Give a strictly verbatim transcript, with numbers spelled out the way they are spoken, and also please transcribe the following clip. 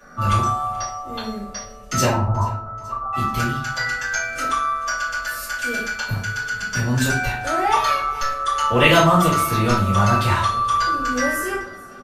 うん。じゃあ、言ってみ。好き。よんじゅってん。俺が満足するように言わなきゃ。